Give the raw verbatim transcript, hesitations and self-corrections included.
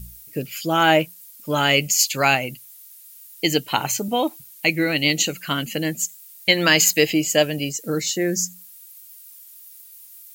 could fly, glide, stride. Is it possible? I grew an inch of confidence in my spiffy seventies Earth shoes.